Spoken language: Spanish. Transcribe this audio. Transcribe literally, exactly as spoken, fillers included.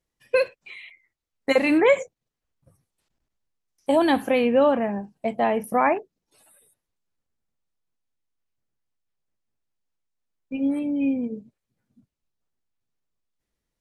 ¿Te rindes? Es una freidora. ¿Está air fry? Sí.